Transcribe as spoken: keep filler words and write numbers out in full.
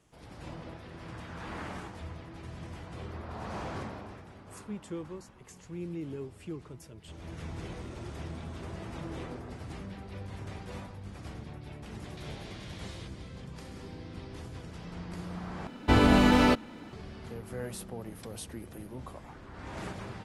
Three turbos, extremely low fuel consumption. They're very sporty for a street legal car.